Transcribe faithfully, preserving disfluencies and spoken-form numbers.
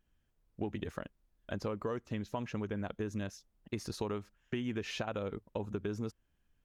will be different. And so a growth team's function within that business is to sort of be the shadow of the business.